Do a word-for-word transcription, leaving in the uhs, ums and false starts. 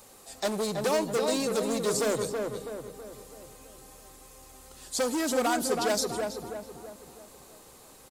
and we and don't we believe don't that we deserve it. it. So here's so what here's I'm suggesting. What I'm suggesting.